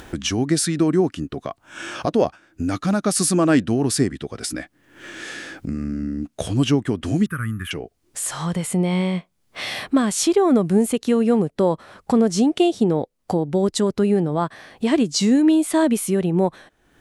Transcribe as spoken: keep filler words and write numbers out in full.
上下水道料金とか、あとはなかなか進まない道路整備とかですね。うーん、この状況どう見たらいいんでしょう。そうですね。まあ資料の分析を読むと、この人件費のこう膨張というのはやはり住民サービスよりも